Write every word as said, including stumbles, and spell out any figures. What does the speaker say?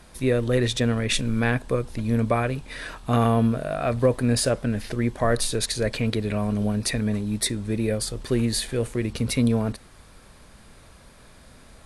the uh, latest generation MacBook, the Unibody. Um, I've broken this up into three parts just because I can't get it all in one ten minute YouTube video, so please feel free to continue on.